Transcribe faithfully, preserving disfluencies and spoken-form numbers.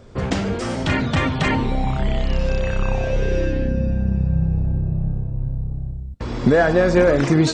네, 안녕하세요. 엠티비